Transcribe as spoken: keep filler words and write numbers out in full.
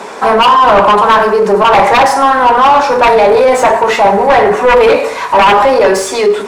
Vraiment, euh, quand on arrivait devant la classe, non, non, non, je ne veux pas y aller, elle s'accrochait à nous, elle pleurait. Alors après, il y a aussi euh, toute